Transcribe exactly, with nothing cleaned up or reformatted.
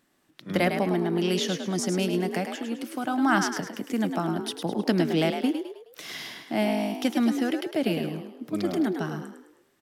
Ντρέπομαι να μιλήσω, ας πούμε, σε μια γυναίκα έξω γιατί φοράω μάσκα και τι να πάω να της πω. Ούτε με βλέπει ε, και θα με θεωρεί και περίεργο. Οπότε ναι. τι να πάω.